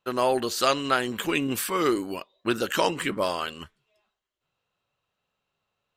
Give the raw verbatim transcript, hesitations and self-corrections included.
an older son named Qing Fu with a concubine.